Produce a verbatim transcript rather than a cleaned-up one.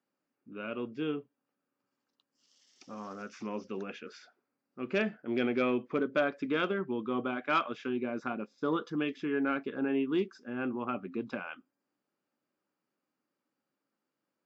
That'll do. Oh, that smells delicious. Okay, I'm going to go put it back together. We'll go back out. I'll show you guys how to fill it to make sure you're not getting any leaks, and we'll have a good time.